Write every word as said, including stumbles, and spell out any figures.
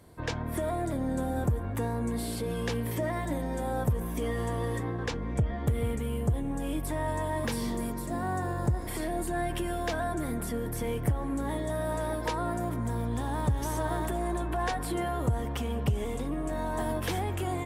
Fell in love with the machine, fell in love with you. Baby, when we touch, when we touch, feels like you were meant to take all my love, all of my love. Something about you, I can't get enough. I can't get